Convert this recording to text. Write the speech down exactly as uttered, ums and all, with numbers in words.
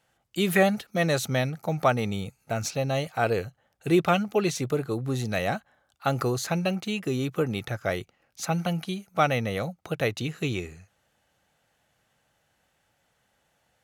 Event management कम्पानिनि दानस्लायनाय आरो refund पलिसिफोरखौ बुजिनाया आंखौ सानदांथि गैयैफोरनि थाखाय सानथांखि बानायनायाव फोथायथि होयो।